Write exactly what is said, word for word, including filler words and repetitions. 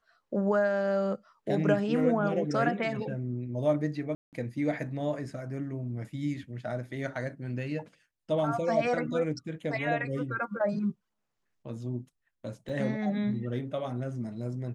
و... كان في وابراهيم ولد و- ورا وسارة ابراهيم تاهوا. عشان موضوع البيتي باج، كان في واحد ناقص قاعد يقول له مفيش ومش عارف ايه وحاجات من دي. طبعا اه ساره فهي وقتها ركبت قررت تركب ورا فهي ركبت ابراهيم. ورا ابراهيم. مظبوط. بس تاهوا بقى امم. ابراهيم طبعا لازما لازما